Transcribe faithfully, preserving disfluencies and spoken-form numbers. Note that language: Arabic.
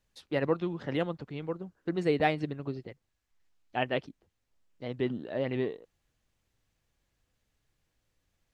يعني برضو خلينا منطقيين، برضو فيلم زي ده هينزل منه جزء تاني، يعني ده اكيد. يعني بال يعني ب...